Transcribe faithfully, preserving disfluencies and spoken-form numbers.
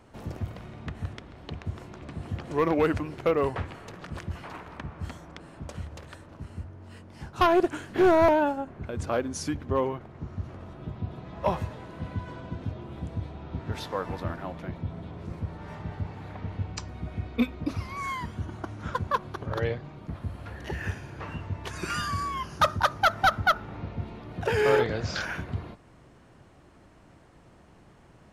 Run away from the pedo. Hide! Ah! It's hide and seek, bro. Oh! Your sparkles aren't helping. Where are you? Where are you guys?